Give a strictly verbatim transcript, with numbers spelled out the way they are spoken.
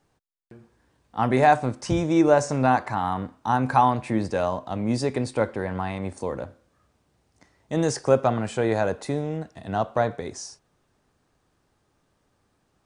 On behalf of T V Lesson dot com, I'm Colin Truesdell, a music instructor in Miami, Florida. In this clip, I'm going to show you how to tune an upright bass.